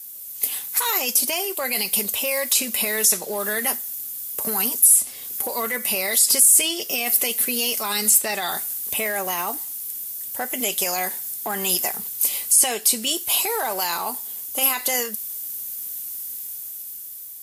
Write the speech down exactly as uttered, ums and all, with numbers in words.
Hi, today we're going to compare two pairs of ordered points, ordered pairs, to see if they create lines that are parallel, perpendicular, or neither. So to be parallel, they have to